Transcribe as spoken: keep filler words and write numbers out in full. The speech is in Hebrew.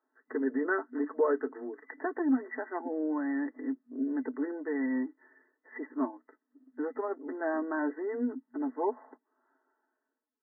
כמדינה לקבוע את הגבול. קצת אני מרגישה שאנחנו מדברים בסיסמאות. זאת אומרת, למאזין הנבוך,